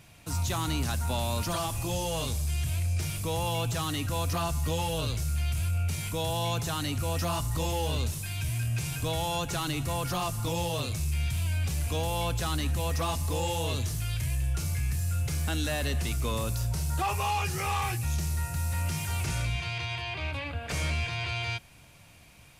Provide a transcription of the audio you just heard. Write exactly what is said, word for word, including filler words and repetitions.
Johnny had ball, drop goal. Go Johnny, go drop goal. Go Johnny, go drop goal. Go Johnny, go drop goal. Go Johnny, go drop goal. And let it be good. Come on, Rog!